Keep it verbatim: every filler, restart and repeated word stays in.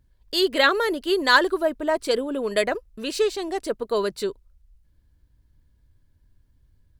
ఈ గ్రామానికి నాలుగు వైపులా చెరువులు ఉండడం విశేషంగా చెప్పుకోవచ్చు.